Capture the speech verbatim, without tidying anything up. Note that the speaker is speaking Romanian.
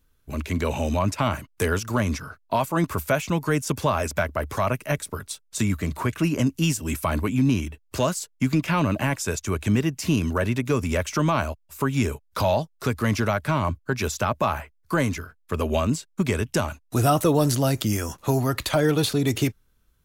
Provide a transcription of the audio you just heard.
one can go home on time. There's Grainger, offering professional-grade supplies backed by product experts so you can quickly and easily find what you need. Plus, you can count on access to a committed team ready to go the extra mile for you. Call, click Grainger dot com, or just stop by. Grainger, for the ones who get it done. Without the ones like you, who work tirelessly to keep